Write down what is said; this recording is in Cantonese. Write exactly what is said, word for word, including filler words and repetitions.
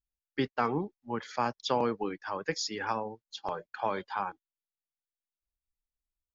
別等沒法再回頭的時候才慨嘆